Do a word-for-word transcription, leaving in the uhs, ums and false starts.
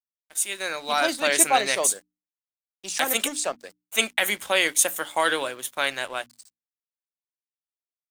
I see it in a lot of players in the Knicks. Shoulder. He's trying I to think, prove something. I think every player except for Hardaway was playing that way.